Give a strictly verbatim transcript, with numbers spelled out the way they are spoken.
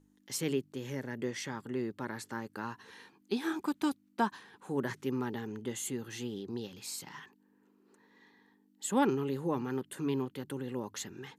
selitti herra de Charlie parasta aikaa. Ihanko totta, huudahti Madame de Surgy mielissään. Swan oli huomannut minut ja tuli luoksemme.